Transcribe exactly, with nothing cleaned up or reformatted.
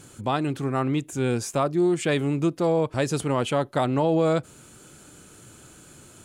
bani într-un anumit stadiu și ai vândut-o, hai să spunem așa, ca nouă,